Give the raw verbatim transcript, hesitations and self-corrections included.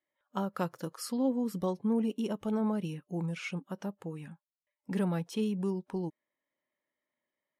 А как-то, к слову, сболтнули и о Пономаре, умершем от опоя. Грамотей был полу.